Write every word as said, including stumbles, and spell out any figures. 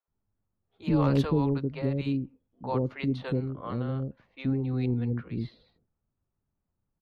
He He also also worked worked with with Gary Gary Gottfriedson on a Gottfriedson few on new a few new inventories. inventories.